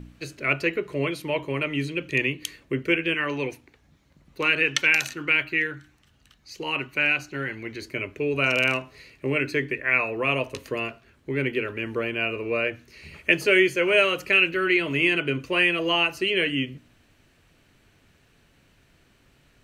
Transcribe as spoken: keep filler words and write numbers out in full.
Just I take a coin, a small coin. I'm using a penny. We put it in our little flathead fastener back here, slotted fastener, and we're just going to pull that out. And we're going to take the owl right off the front. We're going to get our membrane out of the way. And so you say, well, it's kind of dirty on the end. I've been playing a lot. So, you know, you